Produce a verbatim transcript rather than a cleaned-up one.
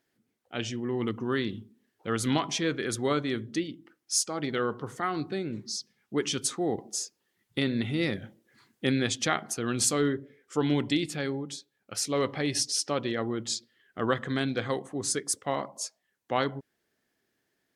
As you will all agree, there is much here that is worthy of deep study. There are profound things which are taught in here, in this chapter. And so for a more detailed, a slower paced study, I would I recommend a helpful six-part Bible